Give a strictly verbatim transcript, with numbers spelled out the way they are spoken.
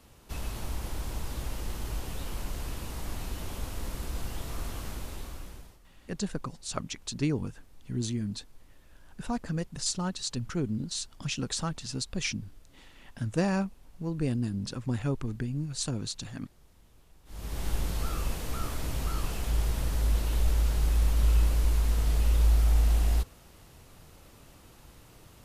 "A difficult subject to deal with," he resumed. "If I commit the slightest imprudence, I shall excite his suspicion, and there will be an end of my hope of being of service to him."